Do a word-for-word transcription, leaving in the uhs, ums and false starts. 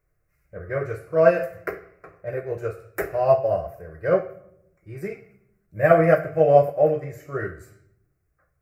There we go, just pry it, and it will just pop off. There we go, easy. Now we have to pull off all of these screws.